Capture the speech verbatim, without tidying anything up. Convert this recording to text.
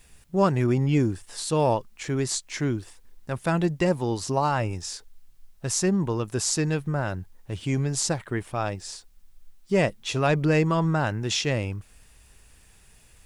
One who in youth sought truest truth, and found a devil's lies, a symbol of the sin of man, a human sacrifice. Yet shall I blame on man the shame